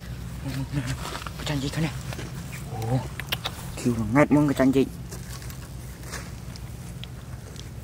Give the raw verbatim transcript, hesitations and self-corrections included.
Kecantik kan ya? Oh, cute banget emang kecantik.